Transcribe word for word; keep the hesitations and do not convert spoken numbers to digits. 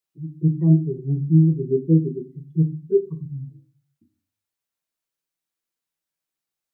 ils comprennent au grand jour des méthodes d'écriture peu ordinaires.